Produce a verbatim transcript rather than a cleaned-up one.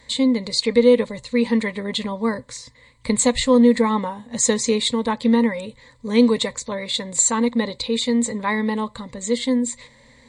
and distributed over three hundred original works, conceptual new drama, associational documentary, language explorations, sonic meditations, environmental compositions,